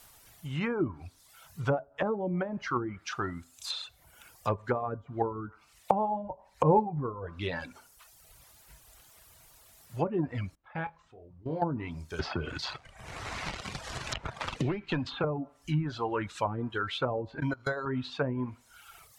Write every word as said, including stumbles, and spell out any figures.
you the elementary truths of God's Word all over again. What an impactful warning this is. We can so easily find ourselves in the very same